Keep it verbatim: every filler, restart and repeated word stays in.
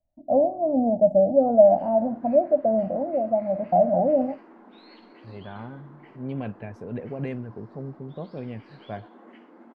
Uống nhiều trà sữa vô là ai cũng không biết, cái tôi uống vô xong rồi tôi phải ngủ luôn á. Thì đó, nhưng mà trà sữa để qua đêm là cũng không không tốt đâu nha. Và